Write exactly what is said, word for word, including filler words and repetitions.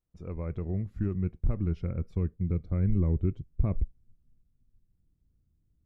Die Erweiterung für mit Publisher erzeugten Dateien lautet pub.